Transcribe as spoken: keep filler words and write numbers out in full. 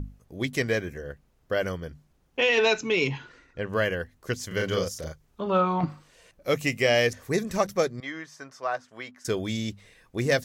Weekend editor, Brad Oman. Hey, that's me. And writer, Chris Evangelista. Hello. Okay, guys, we haven't talked about news since last week, so we we have